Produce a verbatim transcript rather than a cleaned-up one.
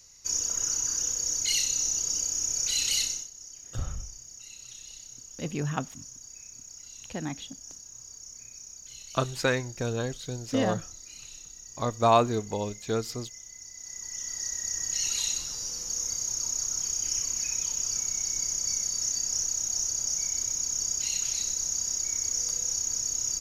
If you have connections. I'm saying connections yeah. are are valuable just as